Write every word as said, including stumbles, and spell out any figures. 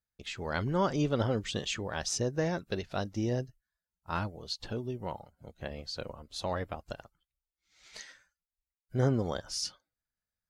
Make sure. I'm not even one hundred percent sure I said that, but if I did, I was totally wrong. Okay, so I'm sorry about that. Nonetheless,